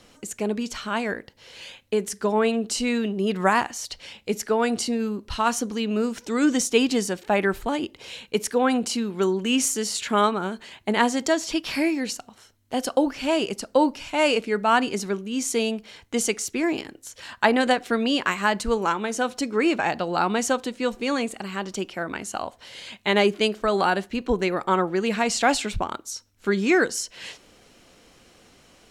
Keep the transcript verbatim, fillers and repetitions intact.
It's going to be tired. It's going to need rest. It's going to possibly move through the stages of fight or flight. It's going to release this trauma. And as it does, take care of yourself. That's okay. It's okay if your body is releasing this experience. I know that for me, I had to allow myself to grieve. I had to allow myself to feel feelings, and I had to take care of myself. And I think for a lot of people, they were on a really high stress response for years.